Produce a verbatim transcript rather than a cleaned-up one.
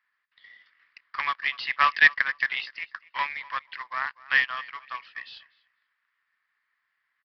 Com a principal tret característic, hom hi pot trobar l'aeròdrom d'Alfés.